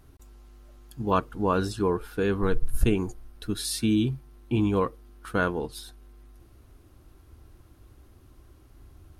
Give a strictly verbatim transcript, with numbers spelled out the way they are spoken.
What was your favorite thing to see in your travels?